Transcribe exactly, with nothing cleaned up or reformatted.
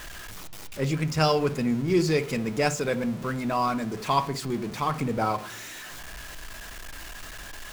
As you can tell with the new music and the guests that I've been bringing on and the topics we've been talking about,